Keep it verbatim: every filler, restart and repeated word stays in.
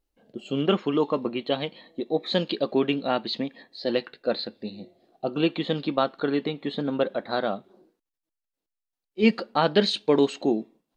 तो सुंदर फूलों का बगीचा है, ये ऑप्शन के अकॉर्डिंग आप इसमें सेलेक्ट कर सकते हैं। अगले क्वेश्चन की बात कर लेते हैं, क्वेश्चन नंबर अठारह। एक आदर्श पड़ोस को